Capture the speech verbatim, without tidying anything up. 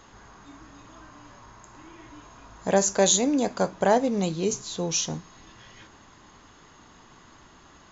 расскажи мне как правильно есть суши